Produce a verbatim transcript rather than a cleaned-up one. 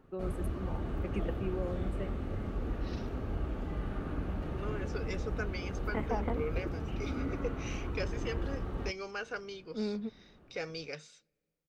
es como equitativo, no sé. No, eso, eso también es parte del problema, es que casi siempre tengo más amigos uh-huh. que amigas.